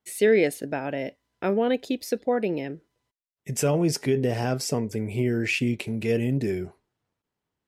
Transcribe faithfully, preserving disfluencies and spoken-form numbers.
serious about it. I want to keep supporting him. It's always good to have something he or she can get into.